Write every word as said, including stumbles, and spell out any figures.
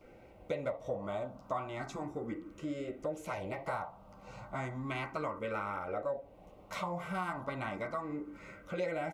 เป็นแบบผมไหมตอนนี้ช่วงโควิดที่ต้องใส่หน้ากากไอ้แมสตลอดเวลาแล้วก็เข้าห้างไปไหนก็ต้องเขาเรียกอะไรนะ